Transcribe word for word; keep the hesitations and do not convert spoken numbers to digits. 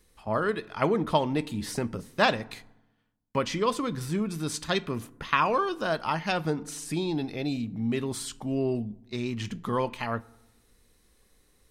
hard. I wouldn't call Nikki sympathetic, but she also exudes this type of power that I haven't seen in any middle school aged girl character